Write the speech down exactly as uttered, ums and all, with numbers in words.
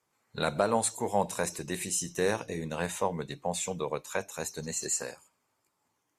La balance courante reste déficitaire et une réforme des pensions de retraite reste nécessaire.